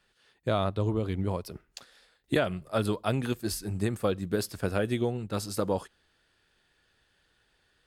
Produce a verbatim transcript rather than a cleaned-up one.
Ja, darüber reden wir heute. Ja, also Angriff ist in dem Fall die beste Verteidigung. Das ist aber auch